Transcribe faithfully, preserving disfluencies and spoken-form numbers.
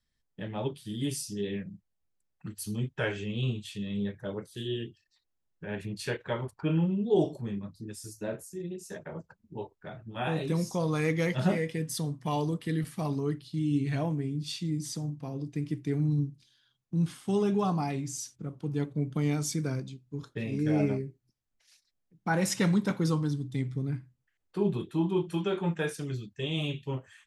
é maluquice, é putz, muita gente, né? E acaba que a gente acaba ficando um louco mesmo aqui nessa cidade, você, você acaba ficando louco, cara. Pô, tem um Mas. colega que é, que é de São Paulo que ele falou que realmente São Paulo tem que ter um, um fôlego a mais para poder acompanhar a cidade, Tem, cara. porque parece que é muita coisa ao mesmo tempo, né? Tudo, tudo, tudo acontece ao mesmo tempo.